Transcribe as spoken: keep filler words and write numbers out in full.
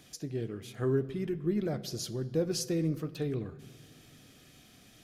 Investigators, her repeated relapses were devastating for Taylor.